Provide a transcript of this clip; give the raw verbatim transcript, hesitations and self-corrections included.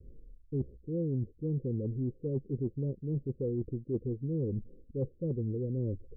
A strange gentleman, he says it is not necessary to give his name, was suddenly announced.